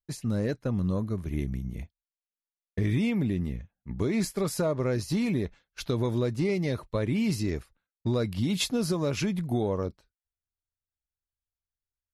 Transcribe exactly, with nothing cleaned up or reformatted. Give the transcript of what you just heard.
на это много времени. Римляне быстро сообразили, что во владениях паризиев логично заложить город.